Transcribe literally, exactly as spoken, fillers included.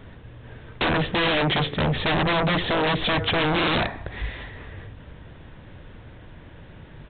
That is very interesting. So we're going to do some research on that.